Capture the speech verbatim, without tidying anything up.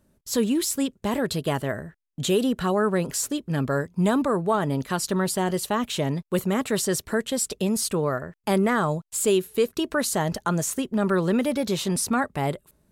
so you sleep better together. J D Power ranks Sleep Number number one in customer satisfaction with mattresses purchased in-store. And now, save fifty percent on the Sleep Number Limited Edition Smart Bed.